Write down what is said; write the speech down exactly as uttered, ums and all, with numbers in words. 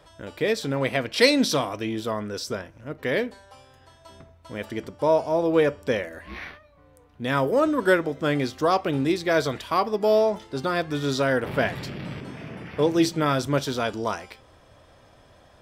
Okay, so now we have a chainsaw to use on this thing. Okay. We have to get the ball all the way up there. Now, one regrettable thing is dropping these guys on top of the ball does not have the desired effect. Well, at least not as much as I'd like.